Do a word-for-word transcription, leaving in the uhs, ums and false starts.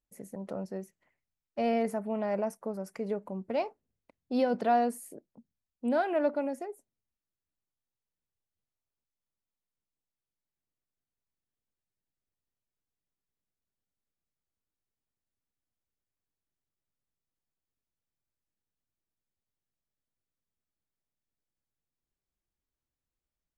Entonces, esa fue una de las cosas que yo compré. Y otras, no, ¿no lo conoces?